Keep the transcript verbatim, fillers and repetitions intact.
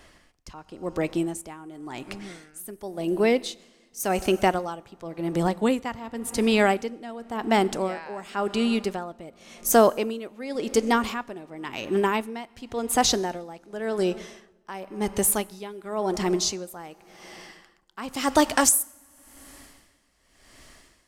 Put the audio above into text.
talking, we're breaking this down in like mm-hmm. simple language. So I think that a lot of people are going to be like, wait, that happens to me, or I didn't know what that meant, or yeah. or how do you develop it? So, I mean, it really it did not happen overnight. And I've met people in session that are like, literally, I met this like young girl one time, and she was like, I've had like a